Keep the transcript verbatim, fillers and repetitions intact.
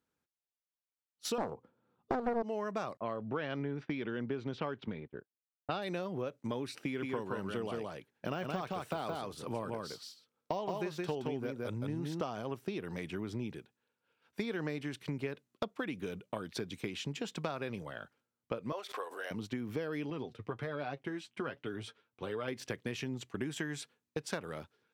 So, a little more about our brand new theater and business arts major. I know what most theater, theater programs, programs are, like, are like, and I've and talked, talked to thousands, thousands of artists. artists. All, All of this, this told, told me that, that a new style of theater major was needed. Theater majors can get a pretty good arts education just about anywhere, but most programs do very little to prepare actors, directors, playwrights, technicians, producers, et cetera